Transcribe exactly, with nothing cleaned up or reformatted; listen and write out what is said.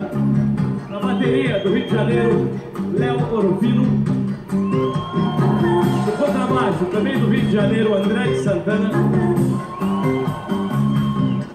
Na bateria do Rio de Janeiro, Léo Orofino. No contrabaixo, também do Rio de Janeiro, André de Santana.